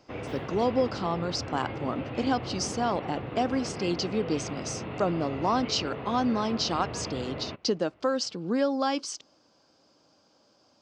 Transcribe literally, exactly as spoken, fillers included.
It's the global commerce platform that helps you sell at every stage of your business, from the launch your online shop stage to the first real-life store.